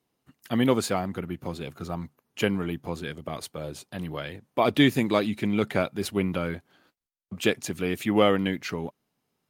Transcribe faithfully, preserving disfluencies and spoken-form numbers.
I mean, obviously, I am going to be positive because I'm generally positive about Spurs anyway. But I do think like you can look at this window objectively. If you were a neutral,